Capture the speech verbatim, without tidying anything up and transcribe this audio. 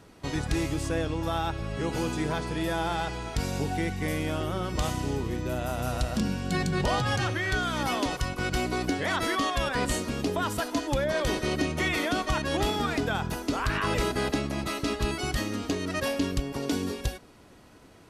Não desligue o celular, eu vou te rastrear, porque quem ama cuida. Bora, avião! Em aviões, faça como eu, quem ama cuida. Dale!